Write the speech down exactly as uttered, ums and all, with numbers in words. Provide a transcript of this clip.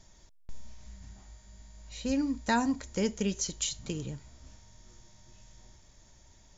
фильм танк т тридцать четыре